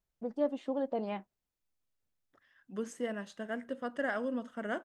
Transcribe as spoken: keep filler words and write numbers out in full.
قابلتيها في الشغل تانية؟ بصي انا اشتغلت فتره اول ما اتخرجت.